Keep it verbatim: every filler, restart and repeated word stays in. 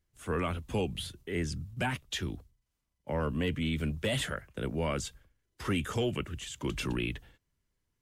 for a lot of pubs is back to, or maybe even better than it was pre-COVID, which is good to read.